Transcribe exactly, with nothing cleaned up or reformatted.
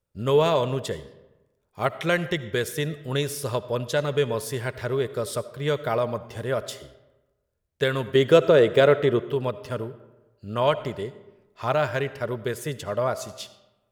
Noah ଅନୁଯାୟୀ, Atlantic basin ଉଣେଇଶ ଶହ ପଞ୍ଚାନବେ ମସିହା ଠାରୁ ଏକ ସକ୍ରିୟ କାଳ ମଧ୍ୟରେ ଅଛି, ତେଣୁ ବିଗତ ଏଗାରଟି ଋତୁ ମଧ୍ୟରୁ ନଅଟିରେ ହାରାହାରି ଠାରୁ ବେଶି ଝଡ଼ ଆସିଛି ।